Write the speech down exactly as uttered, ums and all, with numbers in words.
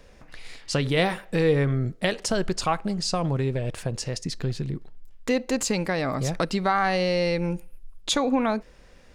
Så ja, øh, alt taget i betragtning, så må det være et fantastisk griseliv. Det, det tænker jeg også. Ja. Og de var øh, to hundrede